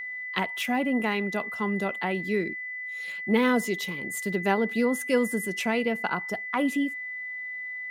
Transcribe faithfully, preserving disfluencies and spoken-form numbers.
at trading game dot com dot a u. Now's your chance to develop your skills as a trader for up to eighty